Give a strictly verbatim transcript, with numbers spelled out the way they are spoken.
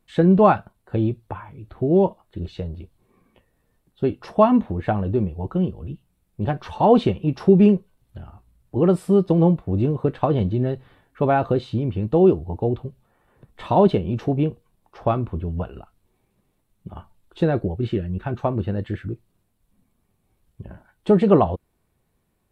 身段可以摆脱这个陷阱。所以川普上来对美国更有利。你看朝鲜一出兵啊，俄罗斯总统普京和朝鲜金正恩说白了和习近平都有过沟通，朝鲜一出兵，川普就稳了啊。现在果不其然，你看川普现在支持率，啊、就是这个老